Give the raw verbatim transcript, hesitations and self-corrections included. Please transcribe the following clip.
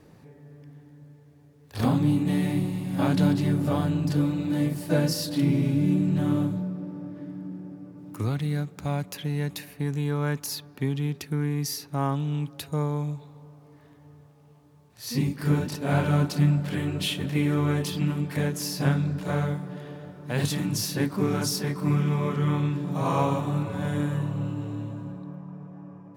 Domine ad adiuvandum me festina, gloria Patri et Filio et Spiritui Sancto, sicut erat in principio et nunc et semper, et in saecula saeculorum. Amen.